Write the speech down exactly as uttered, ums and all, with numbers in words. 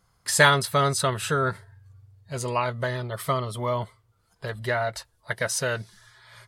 Sounds fun, so I'm sure as a live band, they're fun as well. They've got, like I said,